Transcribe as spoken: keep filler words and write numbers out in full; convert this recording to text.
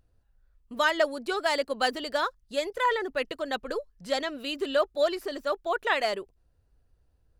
వాళ్ళ ఉద్యోగాలకు బదులుగా యంత్రాలను పెట్టుకున్నప్పుడు జనం వీధుల్లో పోలీసులతో పోట్లాడారు.